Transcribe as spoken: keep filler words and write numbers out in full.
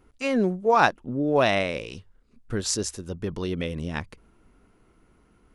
"In what way?" persisted the bibliomaniac.